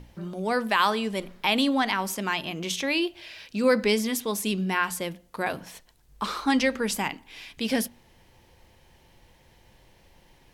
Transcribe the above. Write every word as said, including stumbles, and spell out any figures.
more value than anyone else in my industry, your business will see massive growth. A hundred percent. Because